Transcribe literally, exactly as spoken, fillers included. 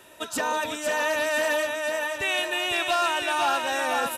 चाहिए देने वाला है।